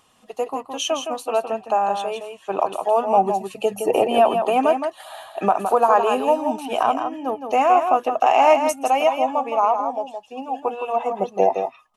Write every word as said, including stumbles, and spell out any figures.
بتاكل وبتشرب وفي نفس الوقت انت شايف الاطفال موجودين في كيدز اريا قدامك مقفول عليهم وفي امن وبتاع، فتبقى قاعد مستريح وهما بيلعبوا ومبسوطين وكل واحد مرتاح.